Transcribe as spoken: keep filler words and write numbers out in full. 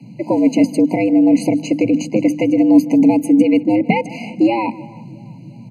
Пиковой части Украины ноль сорок четыре четыреста девяносто двадцать девять ноль пять. Я